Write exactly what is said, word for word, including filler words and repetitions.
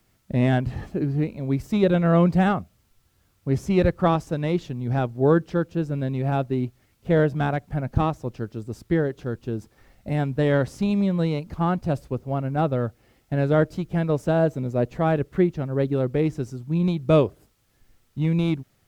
And, and we see it in our own town. We see it across the nation. You have word churches, and then you have the charismatic Pentecostal churches, the spirit churches, and they are seemingly in contest with one another. And as R T Kendall says, and as I try to preach on a regular basis, is we need both. You need